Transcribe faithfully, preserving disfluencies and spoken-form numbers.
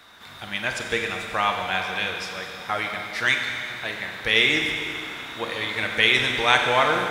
I mean, that's a big enough problem as it is. Like, how are you going to drink? How are you going to bathe? What, are you going to bathe in black water?